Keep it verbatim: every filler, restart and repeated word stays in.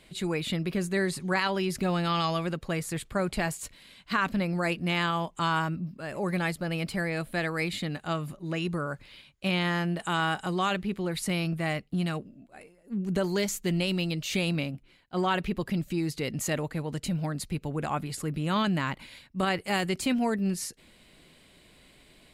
situation because there's rallies going on all over the place. There's protests happening right now, um, organized by the Ontario Federation of Labor. And uh, a lot of people are saying that, you know, the list, the naming and shaming, a lot of people confused it and said, okay, well, the Tim Hortons people would obviously be on that. But uh, the Tim Hortons